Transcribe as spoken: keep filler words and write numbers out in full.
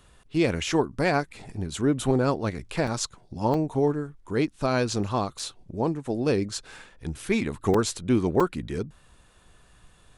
He had a short back, and his ribs went out like a cask, long quarter, great thighs and hocks, wonderful legs, and feet, of course, to do the work he did.